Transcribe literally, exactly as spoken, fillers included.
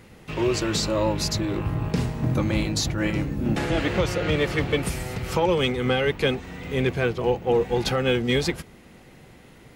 Expose ourselves to the mainstream. Yeah, because, I mean, if you've been following American independent or, or alternative music